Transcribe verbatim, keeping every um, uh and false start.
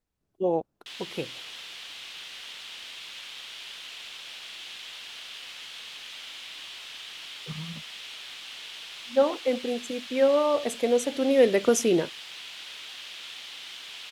O, ok. No, en principio es que no sé tu nivel de cocina.